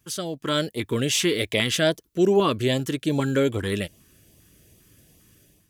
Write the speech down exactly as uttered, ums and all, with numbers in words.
वर्सां उपरांत एकुणीसशें एक्यायशांत पूर्व अभियांत्रिकी मंडळ घडयलें.